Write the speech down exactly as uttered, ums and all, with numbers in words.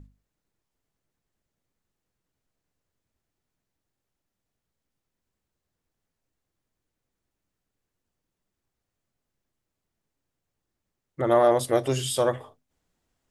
انا ما سمعتوش الصراحة.